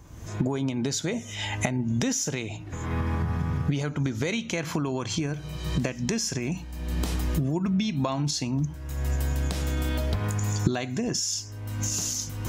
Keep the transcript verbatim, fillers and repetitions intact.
going in this way, and this ray, we have to be very careful over here that this ray would be bouncing like this.